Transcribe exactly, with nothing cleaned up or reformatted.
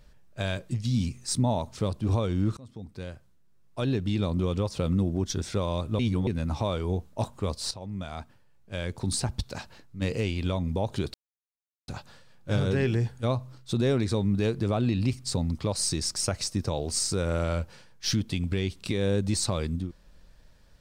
eh, vid smak, for at du har jo utgangspunktet, alle bilene du har dratt frem nå, bortsett fra Lamborghini, har jo akkurat samme eh, konseptet med en lang bakrute. Ja, deilig. Ja, så det er jo liksom, det, det er veldig likt sånn klassisk sekstitalls eh, shooting brake eh, design.